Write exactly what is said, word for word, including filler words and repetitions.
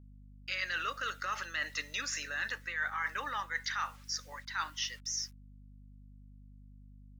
In a local government in New Zealand, there are no longer towns or townships.